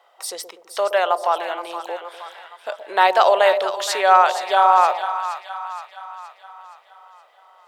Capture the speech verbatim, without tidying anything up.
todella paljon niin kuin näitä oletuksia ja